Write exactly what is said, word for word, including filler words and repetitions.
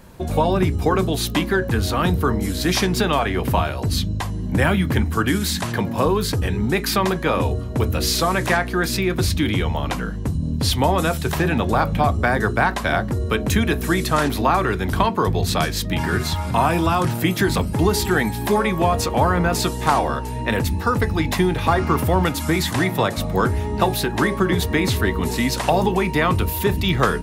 Quality portable speaker designed for musicians and audiophiles. Now you can produce, compose, and mix on the go with the sonic accuracy of a studio monitor. Small enough to fit in a laptop bag or backpack, but two to three times louder than comparable sized speakers, iLoud features a blistering forty watts R M S of power, and its perfectly tuned high-performance bass reflex port helps it reproduce bass frequencies all the way down to fifty hertz.